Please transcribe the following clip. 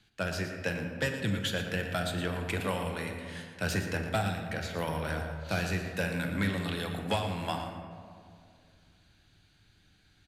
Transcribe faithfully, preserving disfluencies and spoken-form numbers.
tai sitten pettymykseen, ettei päässyt johonkin rooliin, tai sitten päällekkäisrooleja, tai sitten milloin oli joku vamma,